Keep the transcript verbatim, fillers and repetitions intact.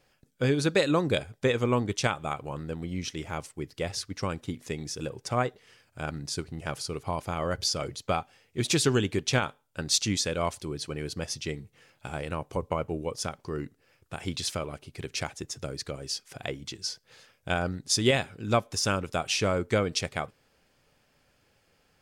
It was a bit longer, a bit of a longer chat, that one, than we usually have with guests. We try and keep things a little tight um, so we can have sort of half-hour episodes. But it was just a really good chat. And Stu said afterwards when he was messaging uh, in our Pod Bible WhatsApp group that he just felt like he could have chatted to those guys for ages. Um, so, yeah, loved the sound of that show. Go and check out